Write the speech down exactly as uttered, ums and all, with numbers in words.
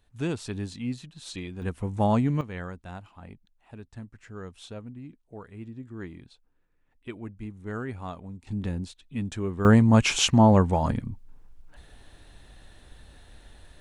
This, it is easy to see that if a volume of air at that height had a temperature of seventy or eighty degrees, it would be very hot when condensed into a very much smaller volume.